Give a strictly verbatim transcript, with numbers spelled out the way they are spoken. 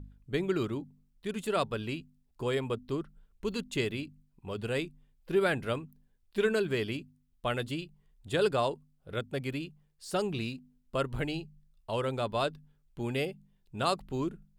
Bengaluru, Tiruchirappalli, Coimbatore, Puducherry, Madurai, Trivandrum, Tirunelveli, Panaji, Jalgaon, Ratnagiri, Sangli, Parbhani, Aurangabad, Pune, Nagpur,